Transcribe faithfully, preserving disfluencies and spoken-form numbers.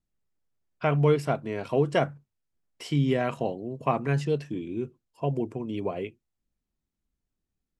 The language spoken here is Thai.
ทางบริษัทเนี่ยเขาจัดเทียร์ของความน่าเชื่อถือข้อมูลพวกนี้ไว้